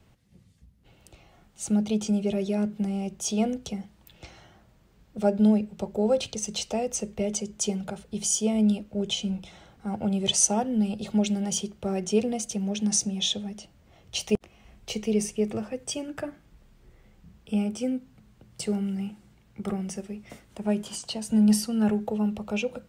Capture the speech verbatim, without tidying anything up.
Смотрите, невероятные оттенки. В одной упаковочке сочетаются пять оттенков, и все они очень универсальные. Их можно носить по отдельности, можно смешивать. Четыре, четыре светлых оттенка и один темный, бронзовый. Давайте сейчас нанесу на руку, вам покажу, как,